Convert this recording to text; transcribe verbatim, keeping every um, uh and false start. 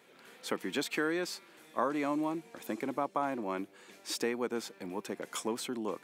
So if you're just curious, already own one, or thinking about buying one, stay with us and we'll take a closer look